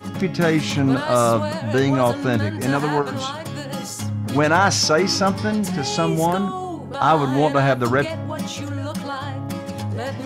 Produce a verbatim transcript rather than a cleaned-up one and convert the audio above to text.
Reputation of being authentic. In other words, when I say something to someone, I would want to have the reputation